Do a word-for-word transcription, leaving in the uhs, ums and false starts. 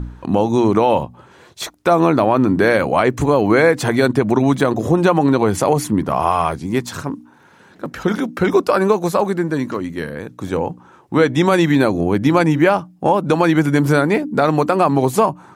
먹으러 식당을 나왔는데 와이프가 왜 자기한테 물어보지 않고 혼자 먹냐고 해서 싸웠습니다. 아, 이게 참 별, 별것도 아닌 것 같고 싸우게 된다니까 이게. 그죠? 왜 니만 입이냐고. 왜 니만 입이야? 어? 너만 입에서 냄새 나니? 나는 뭐 딴 거 안 먹었어?